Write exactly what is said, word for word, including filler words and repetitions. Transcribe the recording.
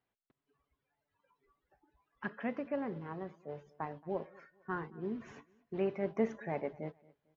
A critical analysis by Wolf Hines later discredited